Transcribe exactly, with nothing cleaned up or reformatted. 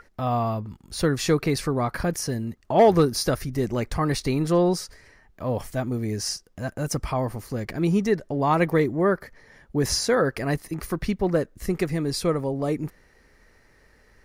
um, sort of showcase for Rock Hudson. All the stuff he did, like Tarnished Angels. Oh, that movie is that, that's a powerful flick. I mean, he did a lot of great work with Cirque, and I think for people that think of him as sort of a light